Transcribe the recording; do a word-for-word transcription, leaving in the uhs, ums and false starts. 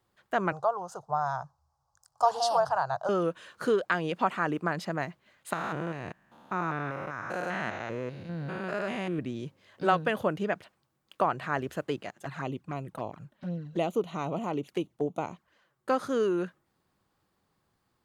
แต่มันก็รู้สึกว่าก็ไม่ช่วยขนาดนั้นเออคือเอางี้พอทาลิปมันใช่ไหมสาอ่าอยู่ดีเราเป็นคนที่แบบก่อนทาลิปสติกอ่ะจะทาลิปมันก่อนแล้วสุดท้ายว่าทาลิปสติกปุ๊บอ่ะก็คือ